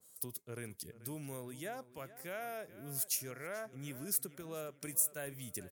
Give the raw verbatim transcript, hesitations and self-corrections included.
тут рынки. Думал я, пока вчера не выступила представитель